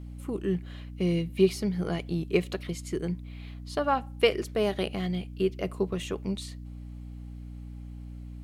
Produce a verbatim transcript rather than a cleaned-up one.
succesfulde øh, virksomheder i efterkrigstiden, så var fællesbagerierne et af kooperationens